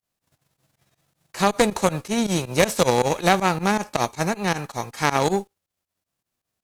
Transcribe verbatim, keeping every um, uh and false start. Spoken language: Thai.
เขาเป็นคนที่หยิ่งยโสและวางมาตรต่อพนักงานของเขา